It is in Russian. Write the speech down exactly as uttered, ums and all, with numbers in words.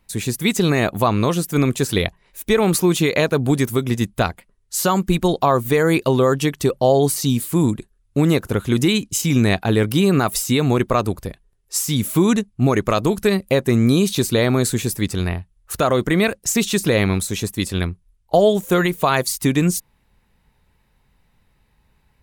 Существительное во множественном числе. В первом случае это будет выглядеть так. Some people are very allergic to all seafood. У некоторых людей сильная аллергия на все морепродукты. Seafood, морепродукты, это неисчисляемое существительное. Второй пример с исчисляемым существительным. All thirty-five students